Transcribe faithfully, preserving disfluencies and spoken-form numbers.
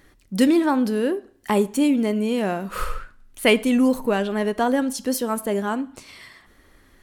deux mille vingt-deux a été une année... Euh, ça a été lourd quoi, j'en avais parlé un petit peu sur Instagram.